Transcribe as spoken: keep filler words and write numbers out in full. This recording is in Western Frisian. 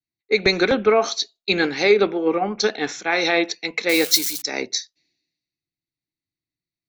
Ik bin grutbrocht yn in hele boel romte en frijheid en kreativiteit.